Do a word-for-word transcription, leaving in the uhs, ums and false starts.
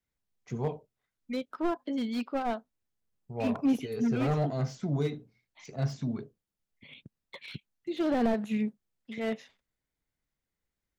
Tu vois? Mais quoi? J'ai dit quoi? Mais, Voilà, mais c'est c'est c'est vraiment un souhait. C'est un souhait. toujours dans l'abus. Bref.